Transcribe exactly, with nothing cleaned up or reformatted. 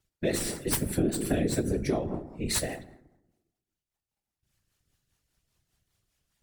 "This is the first phase of the job," he said.